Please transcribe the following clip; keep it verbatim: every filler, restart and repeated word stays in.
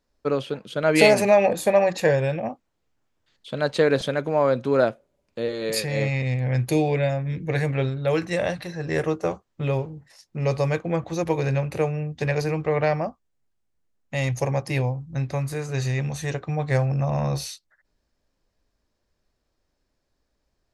pero suena, suena Suena, bien, suena, mu- suena muy chévere, ¿no? suena chévere, suena como aventura. Sí, Eh, aventura. mm, Por ejemplo, la última vez que salí de ruta lo, lo tomé como excusa porque tenía, un, tra- un- tenía que hacer un programa eh, informativo. Entonces decidimos ir como que a unos